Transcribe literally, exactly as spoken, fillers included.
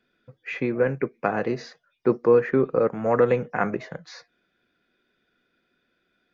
She went to Paris to pursue her modeling ambitions.